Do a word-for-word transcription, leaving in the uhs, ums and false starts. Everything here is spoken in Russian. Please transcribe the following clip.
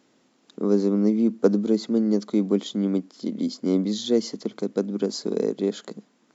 возобнови подбрось монетку и больше не матерись не обижайся только подбрасывай орешка